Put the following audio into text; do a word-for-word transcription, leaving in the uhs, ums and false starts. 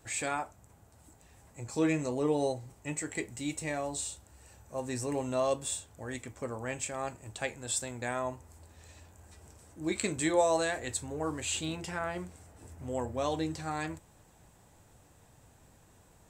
shop, including the little intricate details of these little nubs where you can put a wrench on and tighten this thing down. We can do all that. It's more machine time, more welding time.